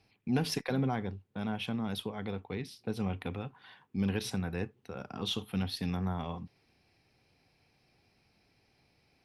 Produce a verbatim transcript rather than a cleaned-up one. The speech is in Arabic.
نفس الكلام العجل، أنا عشان أسوق عجلة كويس لازم أركبها من غير سندات، أثق في نفسي إن أنا